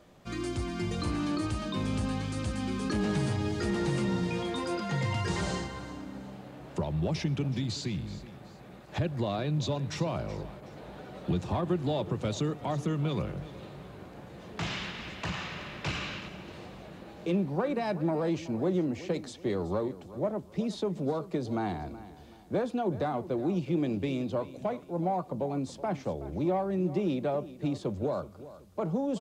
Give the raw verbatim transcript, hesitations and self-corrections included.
From Washington, D C, Headlines on Trial with Harvard Law professor Arthur Miller. In great admiration, William Shakespeare wrote, "What a piece of work is man." There's no doubt that we human beings are quite remarkable and special. We are indeed a piece of work. But who's